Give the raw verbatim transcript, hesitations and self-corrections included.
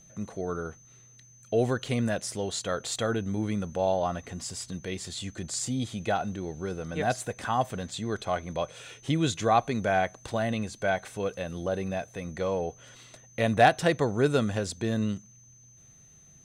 quarter, overcame that slow start, started moving the ball on a consistent basis. You could see he got into a rhythm, and yes. that's the confidence you were talking about. He was dropping back, planting his back foot, and letting that thing go. And that type of rhythm has been